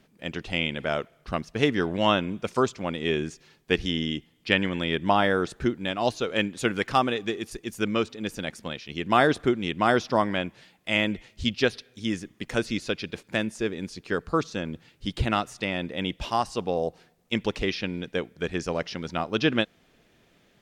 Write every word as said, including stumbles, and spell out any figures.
entertain about Trump's behavior. One, the first one is that he genuinely admires Putin, and also, and sort of the common, it's it's the most innocent explanation. He admires Putin, he admires strongmen, and he just, he's, because he's such a defensive, insecure person, he cannot stand any possible implication that, that his election was not legitimate.